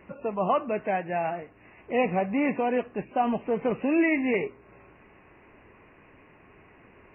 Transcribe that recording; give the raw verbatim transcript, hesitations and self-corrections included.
तो बहुत बचा जाए। एक हदीस और एक किस्सा मुख्तसर सुन लीजिए।